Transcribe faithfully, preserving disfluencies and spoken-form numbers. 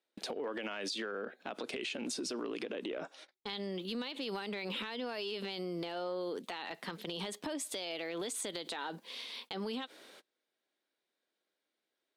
to organize your applications is a really good idea. And you might be wondering, how do I even know that a company has posted or listed a job? And we have